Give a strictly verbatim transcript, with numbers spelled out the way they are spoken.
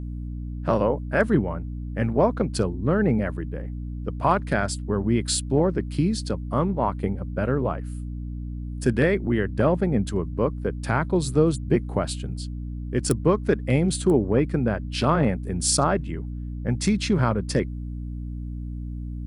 Hello, everyone, and welcome to Learning Every Day, the podcast where we explore the keys to unlocking a better life. Today, we are delving into a book that tackles those big questions. It's a book that aims to awaken that giant inside you and teach you how to take